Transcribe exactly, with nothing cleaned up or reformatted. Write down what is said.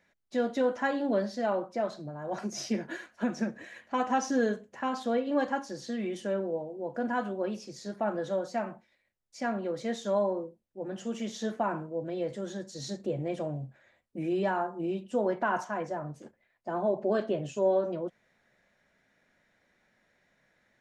就就他英文是要叫什么来忘记了，反正他他是他，所以因为他只吃鱼，所以我我跟他如果一起吃饭的时候，像像有些时候我们出去吃饭，我们也就是只是点那种鱼呀、鱼作为大菜这样子，然后不会点说牛